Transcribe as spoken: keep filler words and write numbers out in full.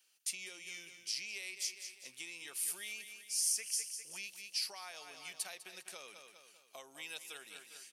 T O U G H, and getting your free six-week trial when you type in the code, Arena thirty.